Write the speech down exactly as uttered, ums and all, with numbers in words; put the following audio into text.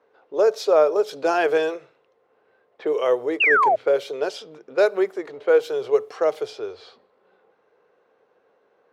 Let's, uh, let's dive in to our weekly confession. That's, that weekly confession is what prefaces